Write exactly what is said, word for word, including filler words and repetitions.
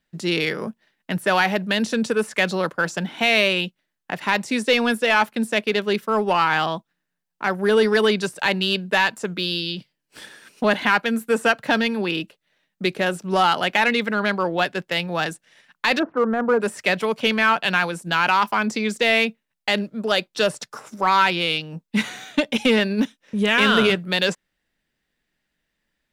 do. And so I had mentioned to the scheduler person, hey, I've had Tuesday and Wednesday off consecutively for a while. I really, really just, I need that to be what happens this upcoming week because blah, like I don't even remember what the thing was. I just remember the schedule came out and I was not off on Tuesday and like just crying in, yeah. in the administration.